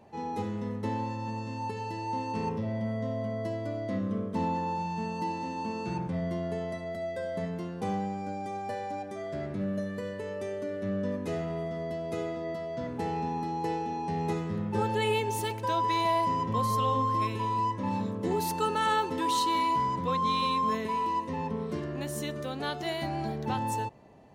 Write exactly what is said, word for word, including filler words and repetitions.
Modlím se k tobě, poslouchej, úzko mám v duši, podívej, dnes je to na den dvacet.